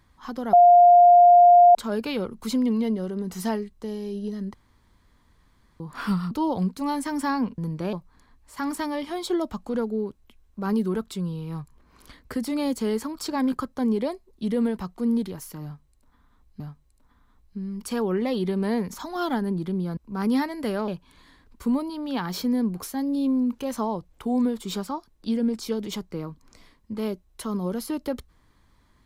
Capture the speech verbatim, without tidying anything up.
하더라고요. 저에게 구십육 년 여름은 두 살 때이긴 한데 또 엉뚱한 상상인데 상상을 현실로 바꾸려고 많이 노력 중이에요. 그 중에 제일 성취감이 컸던 일은 이름을 바꾼 일이었어요. 음, 제 원래 이름은 성화라는 이름이었 많이 하는데요. 부모님이 아시는 목사님께서 도움을 주셔서 이름을 지어두셨대요. 근데 전 어렸을 때부터